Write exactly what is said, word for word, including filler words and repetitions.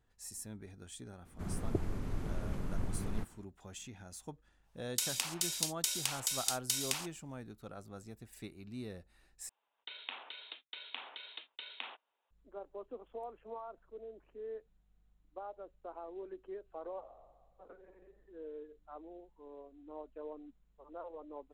سیستم بهداشتی در افغانستان در آستانه فروپاشی هست. خب چشم دید شما چی هست و ارزیابی شما دکتر از وضعیت فعلی؟ در پاسخ سوال شما عرض کنیم که بعد از تحولی که فرا امو ناجوانانه و